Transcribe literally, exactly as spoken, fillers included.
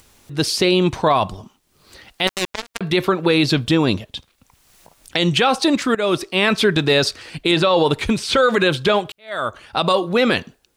the same problem. And they have different ways of doing it. And Justin Trudeau's answer to this is, oh, well, the Conservatives don't care about women.